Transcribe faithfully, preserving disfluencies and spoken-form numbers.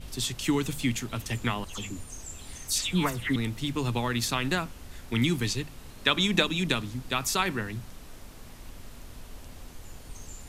to secure the future of technology. two million people have already signed up when you visit w w w dot cybrary